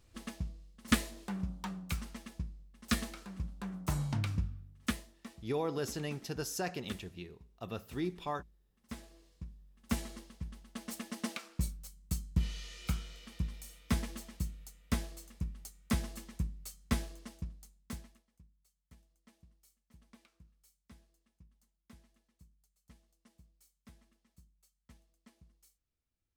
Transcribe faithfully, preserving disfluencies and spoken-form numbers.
You're listening to the second interview of a three-part.